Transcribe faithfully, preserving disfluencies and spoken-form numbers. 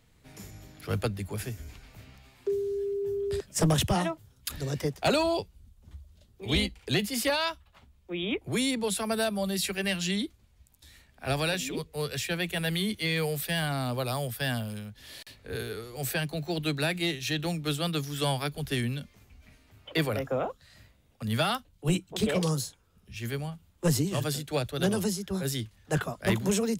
Je n'aurais pas de décoiffé. Ça marche pas. Allô, dans ma tête. Allô? Oui. Oui. Laetitia? Oui. Oui, bonsoir madame, on est sur Énergie. Alors voilà, oui. je, on, je suis avec un ami et on fait un voilà, on fait un euh, on fait un concours de blagues et j'ai donc besoin de vous en raconter une. Et voilà. D'accord. On y va? Oui, okay. Qui commence? J'y vais moi. Vas-y. Non, vas-y toi, toi d'abord. Non, non, vas-y toi. Vas-y. D'accord. Bonjour Laetitia.